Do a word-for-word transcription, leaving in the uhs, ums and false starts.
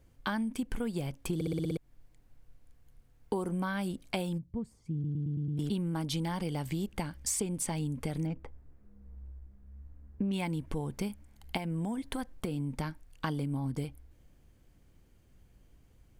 Antiproiettile. Ormai è impossibile immaginare la vita senza internet. Mia nipote è molto attenta alle mode.